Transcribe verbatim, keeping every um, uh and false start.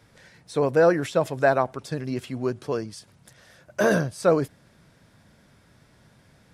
So avail yourself of that opportunity if you would, please. So if